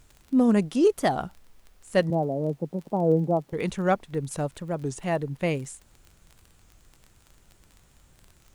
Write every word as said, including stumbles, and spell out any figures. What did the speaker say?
Mona Ghita, said Nello as the perspiring doctor interrupted himself to rub his head and face.